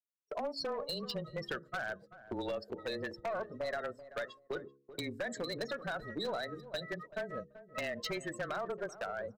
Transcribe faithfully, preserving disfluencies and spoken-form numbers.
Also, ancient Mister Krabs, who loves to play his harp made out of stretched wood. Eventually, Mister Krabs realizes Plankton's presence and chases him out of the sky.